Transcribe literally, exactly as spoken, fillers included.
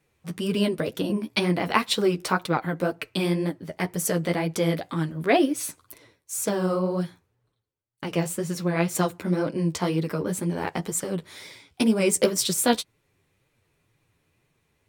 The Beauty in Breaking, and I've actually talked about her book in the episode that I did on race. So I guess this is where I self-promote and tell you to go listen to that episode. Anyways, it was just such